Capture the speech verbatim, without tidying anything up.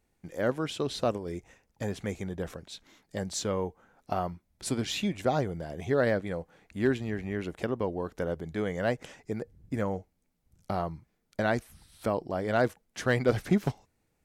ever so subtly, and it's making a difference. And so, um, so there's huge value in that. And here I have, you know, years and years and years of kettlebell work that I've been doing. And I, in, you know, um, and I felt like, and I've trained other people